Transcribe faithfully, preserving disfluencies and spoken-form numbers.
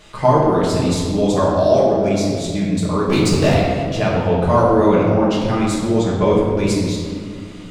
Carrboro City Schools are all releasing students early today. Chapel Hill, Carrboro, and Orange County Schools are both releasing